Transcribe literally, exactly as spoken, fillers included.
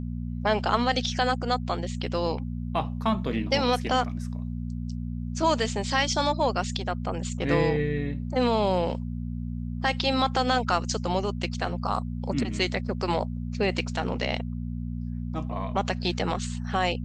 なんかあんまり聞かなくなったんですけど、あ、カントリーの方が好きだったんですか？そうですね、最初の方が好きだったんですけど、でも、最近またなんかちょっと戻ってきたのか、落ち着いた曲も増えてきたので、なんかまた聴いてます。はい。